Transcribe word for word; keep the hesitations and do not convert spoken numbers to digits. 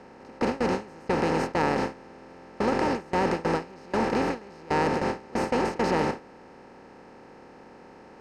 que priorize seu bem-estar. Localizada em uma região privilegiada e sem se